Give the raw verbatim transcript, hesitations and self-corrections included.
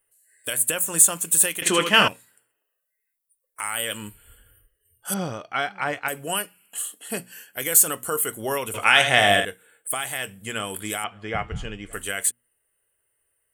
That's definitely something to take into account. account. I am. I, I I want. I guess in a perfect world, if I had, if I had, you know, the op- the opportunity for Jackson